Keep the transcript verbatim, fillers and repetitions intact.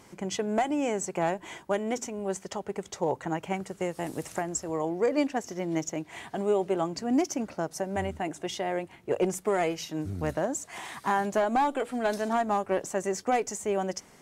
Many years ago, when knitting was the topic of talk, and I came to the event with friends who were all really interested in knitting, and we all belong to a knitting club, so many thanks for sharing your inspiration mm. with us. And uh, Margaret from London, hi Margaret, says it's great to see you on the